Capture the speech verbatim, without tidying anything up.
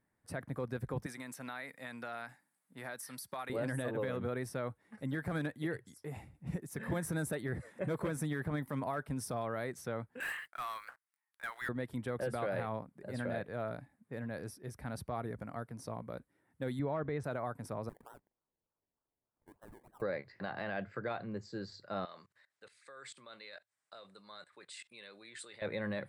technical difficulties again tonight, and uh, you had some spotty Bless internet availability. So, and you're coming. You're. It's a coincidence that you're. No coincidence you're coming from Arkansas, right? So, um, you know, we were making jokes That's about right. how the That's internet. Right. Uh, the internet is, is kind of spotty up in Arkansas, but no, you are based out of Arkansas. Is that- Correct, and I, and I'd forgotten this is um, the first Monday of the month, which you know we usually have internet